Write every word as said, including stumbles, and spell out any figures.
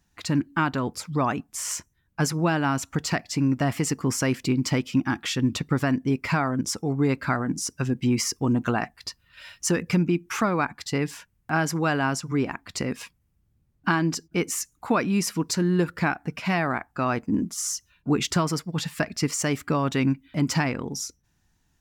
an adult's rights, as well as protecting their physical safety and taking action to prevent the occurrence or reoccurrence of abuse or neglect. So it can be proactive as well as reactive. And it's quite useful to look at the Care Act guidance, which tells us what effective safeguarding entails.